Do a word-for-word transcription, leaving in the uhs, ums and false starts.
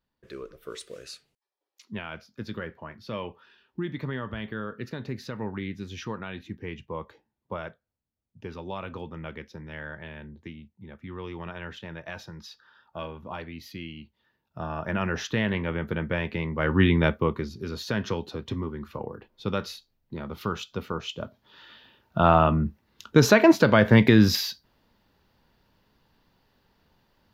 do it in the first place. Yeah, it's it's a great point. So read Becoming Your Banker. It's going to take several reads. It's a short ninety-two page book, but there's a lot of golden nuggets in there. And the you know if you really want to understand the essence of I V C uh, and understanding of infinite banking by reading that book is is essential to to moving forward. So that's you know the first the first step. Um, the second step, I think, is